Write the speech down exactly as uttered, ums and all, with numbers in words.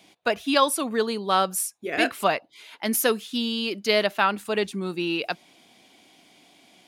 but he also really loves yeah. Bigfoot. And so he did a found footage movie